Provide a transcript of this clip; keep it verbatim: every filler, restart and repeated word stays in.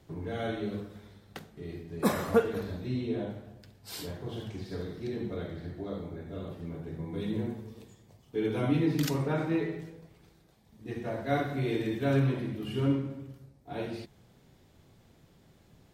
horario, este, las días al día, las cosas que se requieren para que se pueda completar la firma de este convenio. Pero también es importante destacar que detrás de una institución hay